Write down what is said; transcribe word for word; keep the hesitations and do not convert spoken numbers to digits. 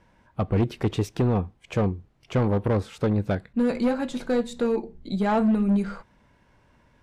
А политика – часть кино. В чем? В чем вопрос? Что не так? Ну, я хочу сказать, что явно у них